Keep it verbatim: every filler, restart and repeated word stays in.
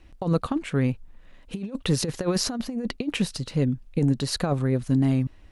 On the contrary, he looked as if there was something that interested him in the discovery of the name.